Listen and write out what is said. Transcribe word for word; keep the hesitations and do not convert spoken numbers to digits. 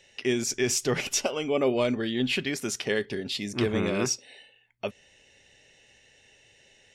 is is Storytelling one oh one, where you introduce this character and she's giving mm-hmm. us